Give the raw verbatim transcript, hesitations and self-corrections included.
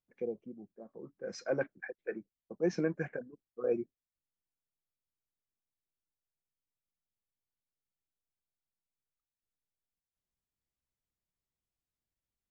كراكيب وبتاع، فقلت اسالك في الحته دي، فكويس ان انت اهتميت بالهوايه دي.